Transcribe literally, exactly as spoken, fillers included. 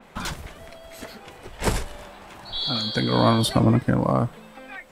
I didn't think a run was coming, I can't lie.